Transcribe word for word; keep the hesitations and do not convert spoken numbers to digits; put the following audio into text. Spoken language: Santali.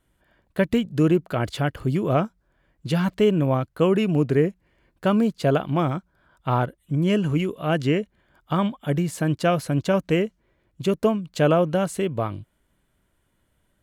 ᱠᱟᱹᱴᱤᱡ ᱫᱩᱨᱤᱵᱽ ᱠᱟᱸᱴᱼᱪᱷᱟᱸᱴ ᱦᱩᱭᱩᱜᱼᱟ ᱡᱟᱦᱟᱸᱛᱮ ᱱᱚᱣᱟ ᱠᱟᱹᱣᱰᱤ ᱢᱩᱫᱽᱨᱮ ᱠᱟᱹᱢᱤ ᱪᱟᱞᱟᱜ ᱢᱟ ᱟᱨ ᱧᱮᱞ ᱦᱩᱭᱩᱜᱼᱟ ᱡᱮ ᱟᱢ ᱟᱹᱰᱤ ᱥᱟᱧᱪᱟᱣ ᱥᱟᱧᱪᱟᱣ ᱛᱮ ᱡᱚᱛᱚᱢ ᱪᱟᱞᱟᱣ ᱫᱟ ᱥᱮ ᱵᱟᱝ ᱾